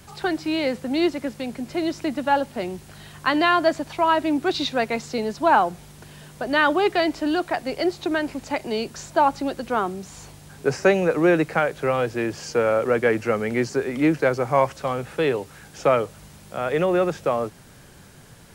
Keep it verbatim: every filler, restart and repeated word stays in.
twenty years, the music has been continuously developing, and now there's a thriving British reggae scene as well. But now we're going to look at the instrumental techniques, starting with the drums. The thing that really characterises uh, reggae drumming is that it usually has a half-time feel. So, uh, in all the other styles,